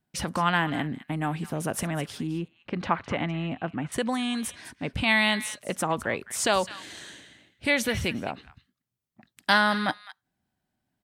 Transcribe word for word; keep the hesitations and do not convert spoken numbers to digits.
have gone on, and I know he feels that same way. Like, he can talk to any of my siblings, my parents. It's all great. So here's the thing though. Um,